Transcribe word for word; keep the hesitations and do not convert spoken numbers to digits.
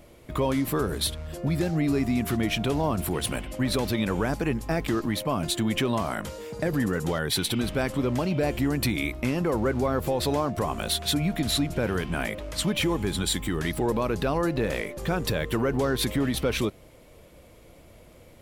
Call you first. We then relay the information to law enforcement, resulting in a rapid and accurate response to each alarm. Every Redwire system is backed with a money-back guarantee and our Redwire false alarm promise, so you can sleep better at night. Switch your business security for about a dollar a day. Contact a Redwire security specialist.